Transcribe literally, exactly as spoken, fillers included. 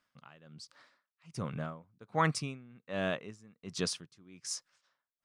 items. I don't know. The quarantine uh, isn't it just for two weeks?